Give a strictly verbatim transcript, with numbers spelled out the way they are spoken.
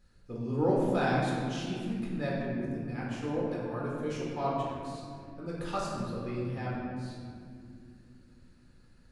The literal facts are chiefly connected with the natural and artificial objects and the customs of the inhabitants.